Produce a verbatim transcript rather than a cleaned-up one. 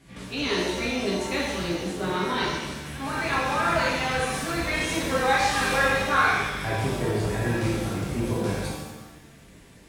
And training and scheduling is done online. And one thing I want to let you know is it's really great to see progression of where we come. I think there's a energy from people that